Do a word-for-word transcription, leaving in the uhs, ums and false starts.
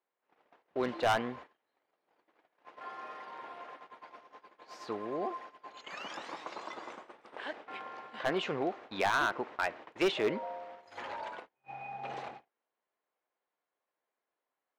Unten so. Kann ich schon hoch? Ja, guck mal. Sehr schön.